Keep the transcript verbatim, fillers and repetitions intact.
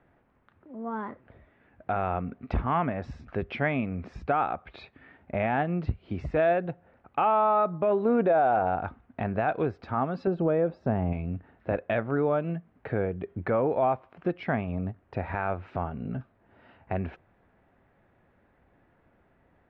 What? Um, Thomas, the train stopped, and he said, "Ah, Beluda!" And that was Thomas's way of saying that everyone could go off the train to have fun. And